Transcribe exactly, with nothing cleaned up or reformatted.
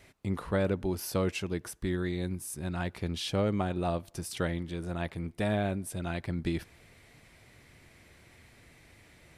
incredible social experience, and I can show my love to strangers, and I can dance, and I can be